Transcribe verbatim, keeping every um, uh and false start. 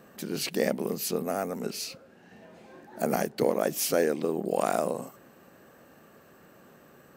to this Gamblers Anonymous, and I thought I'd say a little while